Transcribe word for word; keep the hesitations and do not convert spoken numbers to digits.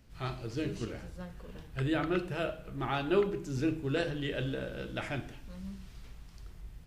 اه زنكولاه. هذه عملتها مع نوبة الزنكولاه اللي لحنتها.